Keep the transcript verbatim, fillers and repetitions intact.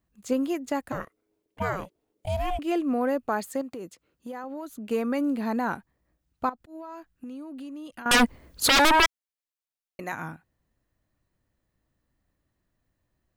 ᱡᱮᱜᱮᱫ ᱡᱟᱠᱟᱛ ᱯᱨᱟᱭ ᱤᱨᱟᱹᱞ ᱜᱮᱞ ᱢᱚᱲᱮ ᱯᱟᱨᱥᱮᱱᱴᱮᱡᱽ ᱭᱟᱳᱥ ᱜᱮᱢᱮᱧ ᱜᱷᱟᱱᱟ ᱯᱟᱯᱩᱣᱟ ᱱᱤᱭᱩ ᱜᱤᱱᱤ ᱟᱨ ᱥᱳᱞᱳᱢᱚᱱ ᱢᱮᱱᱟᱜᱼᱟ ᱾